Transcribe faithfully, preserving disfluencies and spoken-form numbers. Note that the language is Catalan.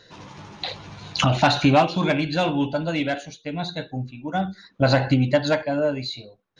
El festival s'organitza al voltant de diversos temes que configuren les activitats de cada edició.